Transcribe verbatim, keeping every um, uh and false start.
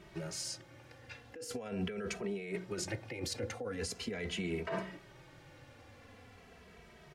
This one, Donor twenty-eight, was nicknamed Notorious P I G.